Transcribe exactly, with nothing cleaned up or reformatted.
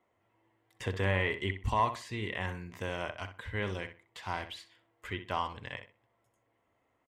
Today, epoxy and the acrylic types predominate.